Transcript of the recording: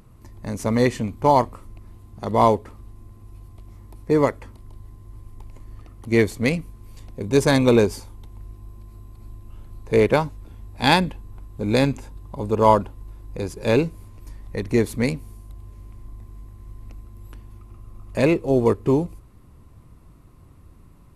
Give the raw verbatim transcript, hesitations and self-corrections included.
and summation torque about pivot gives me, if this angle is theta and the length of the rod is L, it gives me L over two